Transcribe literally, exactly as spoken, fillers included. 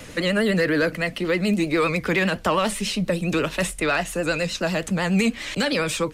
Vagy én nagyon örülök neki, vagy mindig jó, amikor jön a tavasz, és így beindul a fesztivál szezon, és lehet menni. Nagyon sok